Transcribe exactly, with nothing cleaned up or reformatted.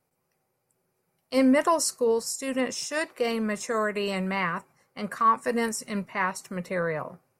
In middle school, students should gain maturity in math and confidence in past material.